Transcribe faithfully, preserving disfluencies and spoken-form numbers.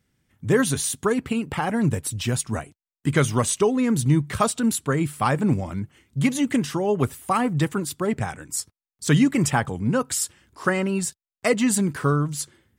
There's a spray paint pattern that's just right. Because Rust-Oleum's new Custom Spray five in one gives you control with five different spray patterns. So you can tackle nooks, crannies, edges, and curves